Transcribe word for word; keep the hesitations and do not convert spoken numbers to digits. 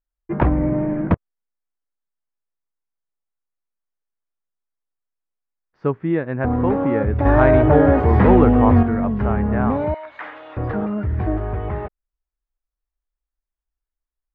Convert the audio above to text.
Sophia and Hetphobia is a tiny hole or roller coaster upside down.